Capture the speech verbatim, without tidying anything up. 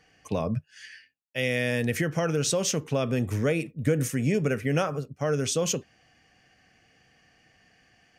club. And if you're part of their social club, then great, good for you. But if you're not part of their social